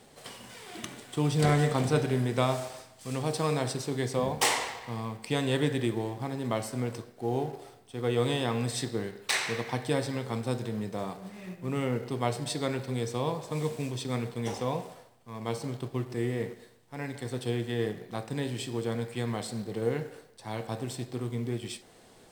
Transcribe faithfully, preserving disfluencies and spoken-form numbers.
좋으신 하나님 감사드립니다. 오늘 화창한 날씨 속에서 어, 귀한 예배드리고 하나님 말씀을 듣고 저희가 영의 양식을 저희가 받게 하심을 감사드립니다. 오늘 또 말씀 시간을 통해서 성경 공부 시간을 통해서 어, 말씀을 또 볼 때에 하나님께서 저에게 나타내 주시고자 하는 귀한 말씀들을 잘 받을 수 있도록 인도해 주십시오.